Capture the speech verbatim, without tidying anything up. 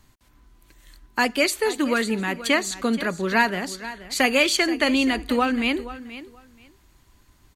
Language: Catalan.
Aquestes dues imatges contraposades segueixen tenint actualment